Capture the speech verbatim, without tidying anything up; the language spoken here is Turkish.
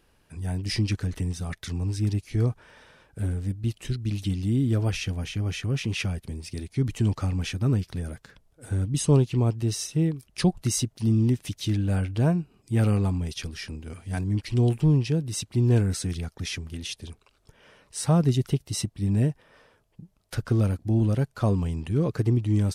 Yani düşünce kalitenizi arttırmanız gerekiyor. Ee, ve bir tür bilgeliği yavaş yavaş yavaş yavaş inşa etmeniz gerekiyor. Bütün o karmaşadan ayıklayarak. Ee, bir sonraki maddesi çok disiplinli fikirlerden yararlanmaya çalışın diyor. Yani mümkün olduğunca disiplinler arası bir yaklaşım geliştirin. Sadece tek disipline takılarak, boğularak kalmayın diyor. Akademi dünyası